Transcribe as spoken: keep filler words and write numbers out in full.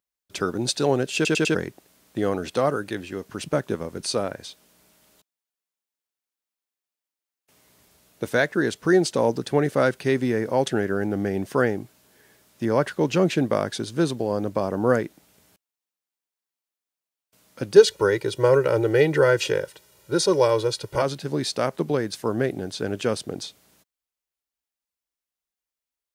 turbine still in its ship rate. The owner's daughter gives you a perspective of its size. The factory has pre-installed the twenty-five K V A alternator in the main frame. The electrical junction box is visible on the bottom right. A disc brake is mounted on the main drive shaft. This allows us to positively stop the blades for maintenance and adjustments.